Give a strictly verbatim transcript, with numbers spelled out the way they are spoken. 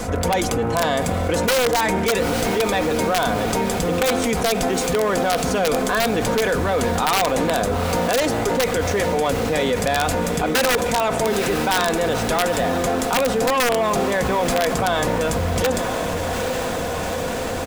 the place and the time, but as near as I can get it, still make it rhyme. In case you think this story's not so, I'm the critter that wrote it. I ought to know. Now this particular trip I want to tell you about, I've been on California goodbye and then I started out. I was rolling along there doing very fine till just